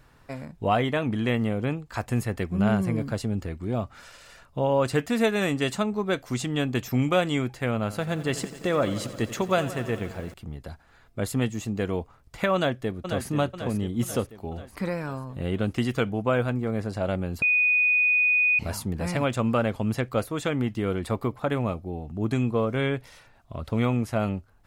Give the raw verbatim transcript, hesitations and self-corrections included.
네. Y랑 밀레니얼은 같은 세대구나 음. 생각하시면 되고요. 어, Z세대는 이제 천구백구십 년대 중반 이후 태어나서 현재 십 대와 이십 대 초반 세대를 가리킵니다. 말씀해 주신 대로 태어날 때부터 태어날 스마트폰이 태어날 있었고 그래요. 예, 이런 디지털 모바일 환경에서 자라면서 맞습니다. 네. 생활 전반의 검색과 소셜미디어를 적극 활용하고 모든 거를 어, 동영상